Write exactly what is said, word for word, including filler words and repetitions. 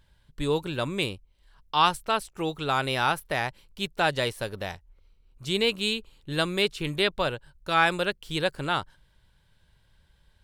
उपयोग लम्मे, आस्ता स्ट्रोक लाने आस्तै कीता जाई सकदा ऐ, जि'नें गी लम्मे छिंडे पर कायम रक्खी रक्खना।